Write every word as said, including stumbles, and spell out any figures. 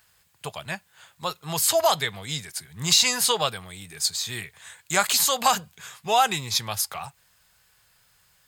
とかね、ま、もうそばでもいいですよ。にしんそばでもいいですし、焼きそばもありにしますか。